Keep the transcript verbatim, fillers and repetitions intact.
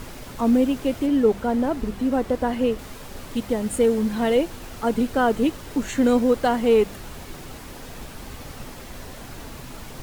अमेरिकेतील लोकांना भीती वाटत आहे की त्यांचे उन्हाळे अधिकाधिक उष्ण होत आहेत.